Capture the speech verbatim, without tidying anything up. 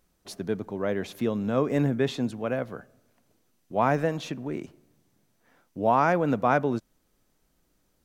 The biblical writers feel no inhibitions whatever. Why then should we? Why, when the Bible is